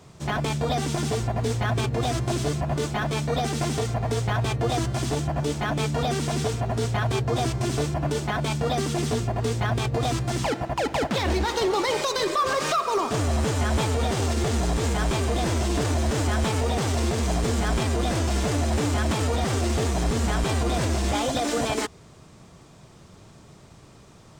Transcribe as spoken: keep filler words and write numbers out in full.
È arrivato il momento del ballettopolo!